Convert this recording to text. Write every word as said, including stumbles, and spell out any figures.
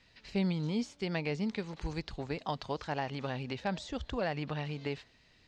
féministes et magazines que vous pouvez trouver entre autres à la Librairie des Femmes, surtout à la Librairie des